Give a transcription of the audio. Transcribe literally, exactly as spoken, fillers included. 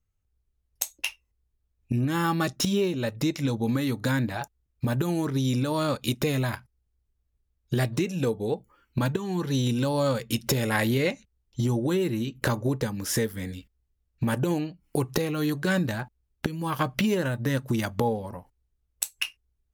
Nga ma tye ladit lobo me Uganda ma dong ori loyo i tela? Ladit lobo ma dong ori loyo i tela aye Yoweri Kaguta Museveni ma dong otelo Uganda pi mwaka pyera adek wi aboro.